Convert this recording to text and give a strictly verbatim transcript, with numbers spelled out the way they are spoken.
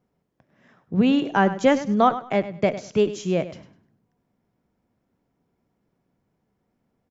We are just not at that stage yet.